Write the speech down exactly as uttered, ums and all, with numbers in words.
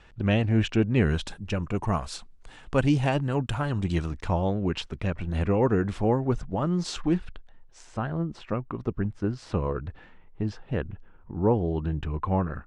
The man who stood nearest jumped across, but he had no time to give the call which the captain had ordered, for with one swift, silent stroke of the prince's sword his head rolled into a corner.